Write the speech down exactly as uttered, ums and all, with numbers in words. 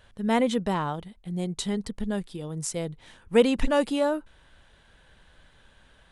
The manager bowed and then turned to Pinocchio and said, "Ready, Pinocchio?"